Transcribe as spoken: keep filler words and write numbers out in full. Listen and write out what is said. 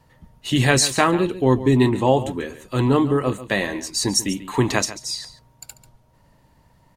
He has founded or been involved with a number of bands since the Quintessence.